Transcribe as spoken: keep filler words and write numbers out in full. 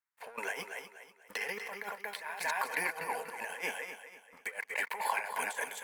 फोनलाई धेरै पटक चार्ज गरिरहनु हुँदैन है, ब्याट्री पो खराब हुन्छ।